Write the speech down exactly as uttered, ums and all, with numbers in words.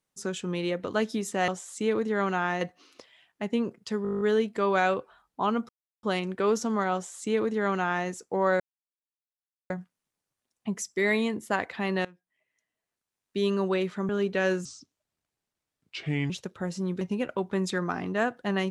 social media, but like you said, see it with your own eye. I think to really go out on a plane, go somewhere else, see it with your own eyes, or experience that kind of being away from really does change the person you. I think it opens your mind up, and I